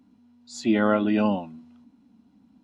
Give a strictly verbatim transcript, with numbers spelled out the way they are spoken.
Sierra Leone